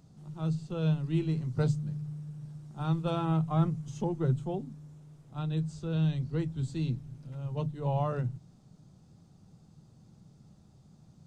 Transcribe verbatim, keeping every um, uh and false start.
has uh, really impressed me. And uh, I'm so grateful, and it's uh, great to see uh, what you are